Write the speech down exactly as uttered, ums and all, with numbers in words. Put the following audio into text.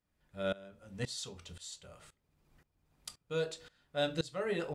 uh, and this sort of stuff. But um, there's very little